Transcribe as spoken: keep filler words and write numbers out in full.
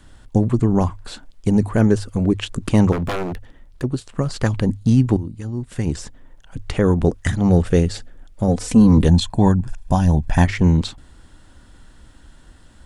Over the rocks, in the crevice on which the candle burned, there was thrust out an evil yellow face, a terrible animal face, all seamed and scored with vile passions.